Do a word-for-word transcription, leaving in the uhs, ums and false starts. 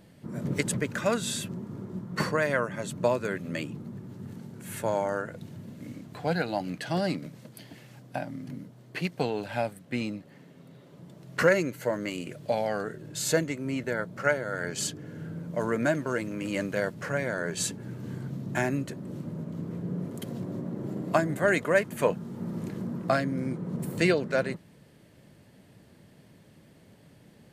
It's because prayer has bothered me for quite a long time. Um, people have been praying for me or sending me their prayers or remembering me in their prayers, and I'm very grateful. I feel that it